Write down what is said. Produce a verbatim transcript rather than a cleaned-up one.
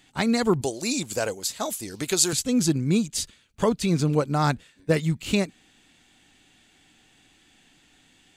I never believed that it was healthier because there's things in meats, proteins and whatnot that you can't